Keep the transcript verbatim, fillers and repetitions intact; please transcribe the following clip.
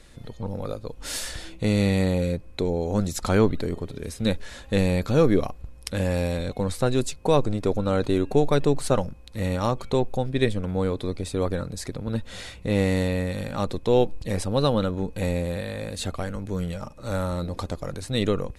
このままだと。えー、っと、本日火曜日ということでですね、えー、火曜日は、えー、このスタジオチックワークにて行われている公開トークサロン、えー、アークトークコンピレーションの模様をお届けしているわけなんですけどもね、えー、アートと、えー、様々な分、えー、社会の分野の方からですね、いろいろ